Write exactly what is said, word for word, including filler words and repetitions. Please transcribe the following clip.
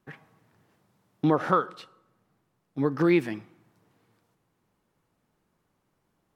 when we're hurt, when we're grieving.